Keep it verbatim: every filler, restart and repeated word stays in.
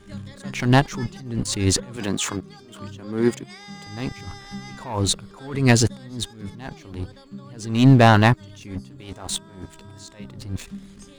Such a natural tendency is evidenced from things which are moved according to nature, because, according as a thing is moved naturally, it has an inbound aptitude to be thus moved, as stated in